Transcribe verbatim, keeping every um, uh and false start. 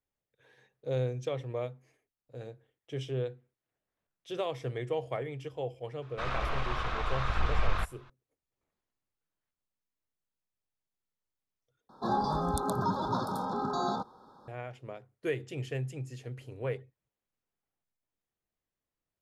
嗯，叫什么？嗯，就是知道沈眉庄怀孕之后，皇上本来打算给沈眉庄什么赏赐？啊，什么？对，晋升晋级成嫔位。